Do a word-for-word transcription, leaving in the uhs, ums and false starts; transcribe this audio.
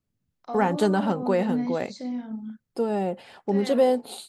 不然真的很贵很贵。哦，这样啊。对，我们这边